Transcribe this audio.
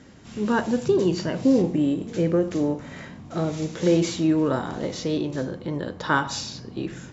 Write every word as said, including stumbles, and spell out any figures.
but the thing is like who will be able to uh replace you lah let's say in the in the task if